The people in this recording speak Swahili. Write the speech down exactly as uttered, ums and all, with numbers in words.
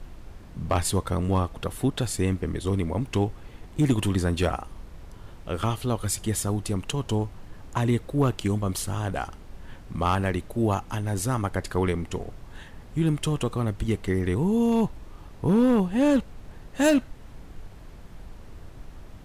Basi wakaamua kutafuta sehemu pembezoni mwa mto ili kutuliza njaa. Ghafla wakasikia sauti ya mtoto aliyekuwa akiomba msaada, maana alikuwa anazama katika ule mto. Yule mtoto akawa anapiga kelele, "Oh! Oh, help! Help!"